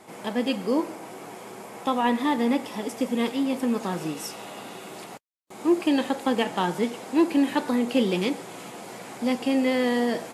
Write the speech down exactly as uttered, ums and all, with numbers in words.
أبدقه. طبعا هذا نكهة استثنائية في المطازيز، ممكن نحط فقع طازج، ممكن نحطهم كلهن، لكن